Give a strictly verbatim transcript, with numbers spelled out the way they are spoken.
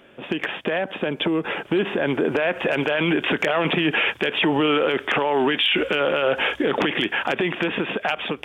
six steps and to this and that, and then it's a guarantee that you will uh, grow rich uh, uh, quickly. I think this is absolute